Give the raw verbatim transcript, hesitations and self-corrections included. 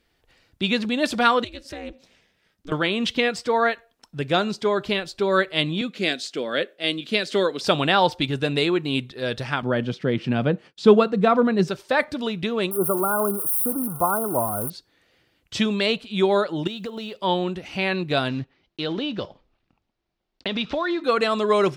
Because the municipality could say, the range can't store it, the gun store can't store it, and you can't store it, and you can't store it with someone else because then they would need uh, to have registration of it. So what the government is effectively doing is allowing city bylaws to make your legally owned handgun illegal. And before you go down the road of,